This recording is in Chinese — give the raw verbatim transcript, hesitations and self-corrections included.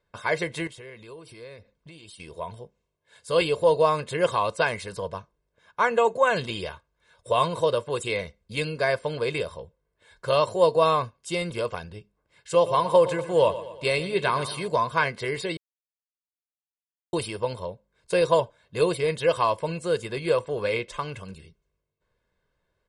还是支持刘询立许皇后，所以霍光只好暂时作罢。按照惯例啊，皇后的父亲应该封为列侯，可霍光坚决反对，说皇后之父典狱长徐广汉只是不许封侯。最后刘询只好封自己的岳父为昌城君。